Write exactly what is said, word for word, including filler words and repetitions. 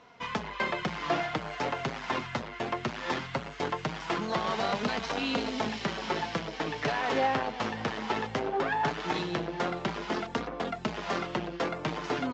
Снова в ночи горят огни.